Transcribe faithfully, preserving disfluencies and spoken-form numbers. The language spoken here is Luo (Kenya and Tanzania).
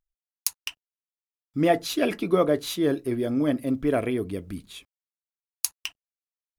Mia achiel kigoyo gachiel ewi ang'wen en piero ariyo gi abich.